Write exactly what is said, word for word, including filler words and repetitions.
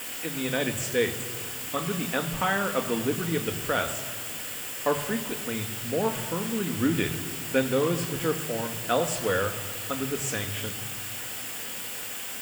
In the United States, under the empire of the liberty of the press, are frequently more firmly rooted than those which are formed elsewhere under the sanction